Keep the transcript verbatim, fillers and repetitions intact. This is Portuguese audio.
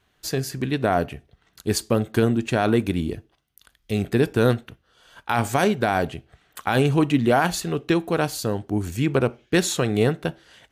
sensibilidade, espancando-te a alegria. Entretanto, a vaidade, a enrodilhar-se no teu coração por víbora peçonhenta,